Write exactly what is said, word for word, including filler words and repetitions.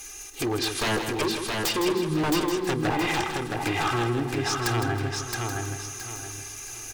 He was eighteen months and a half behind his time.